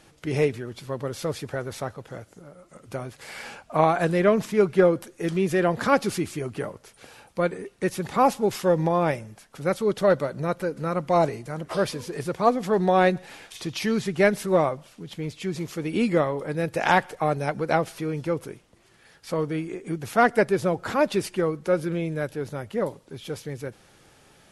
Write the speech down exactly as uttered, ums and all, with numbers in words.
behavior, which is what a sociopath or psychopath uh, does, uh, and they don't feel guilt, it means they don't consciously feel guilt. But it's impossible for a mind, because that's what we're talking about, not the, not a body, not a person. It's, it's impossible for a mind to choose against love, which means choosing for the ego, and then to act on that without feeling guilty. So the the fact that there's no conscious guilt doesn't mean that there's not guilt. It just means that